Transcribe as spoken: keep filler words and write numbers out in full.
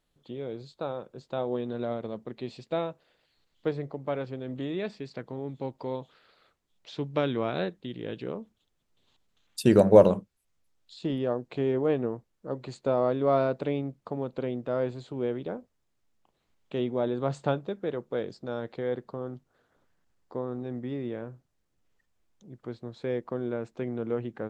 Sí, eso está, está bueno, la verdad, porque sí está, pues en comparación a Nvidia, sí está como un poco subvaluada, diría yo. Sí, concuerdo. Sí, aunque bueno, aunque está valuada trein- como treinta veces su EBITDA, que igual es bastante, pero pues nada que ver con, con Nvidia y pues no sé, con las tecnológicas.